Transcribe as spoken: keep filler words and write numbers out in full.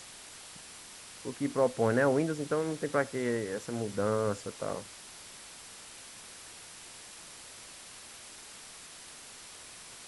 o que propõe, né? O Windows, então não tem pra que essa mudança e tal.